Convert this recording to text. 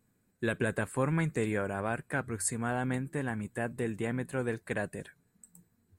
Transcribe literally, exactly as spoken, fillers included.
La plataforma interior abarca aproximadamente la mitad del diámetro del cráter.